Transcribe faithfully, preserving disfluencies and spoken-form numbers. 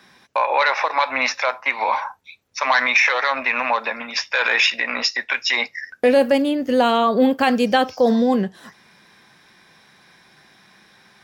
o reformă administrativă, să mai micșorăm din număr de ministere și din instituții. Revenind la un candidat comun,